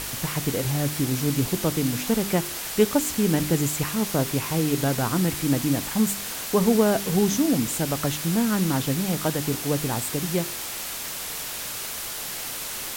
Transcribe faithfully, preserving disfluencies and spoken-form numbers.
كافحت الإرهاب في وجود خطة مشتركة لقصف مركز الصحافة في حي باب عمر في مدينة حمص، وهو هجوم سبق اجتماعا مع جميع قادة القوات العسكرية